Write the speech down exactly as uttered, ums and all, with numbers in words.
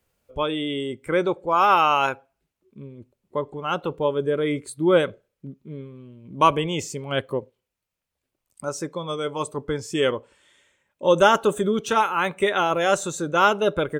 Poi credo qua mh, qualcun altro può vedere X due, mh, va benissimo, ecco, a seconda del vostro pensiero. Ho dato fiducia anche a Real Sociedad perché